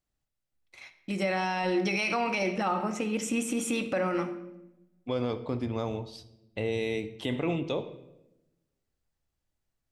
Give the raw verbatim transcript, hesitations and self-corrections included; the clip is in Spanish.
Literal, yo quedé como que la va a conseguir, sí, sí, sí, pero no. Bueno, continuamos. Eh, ¿quién preguntó?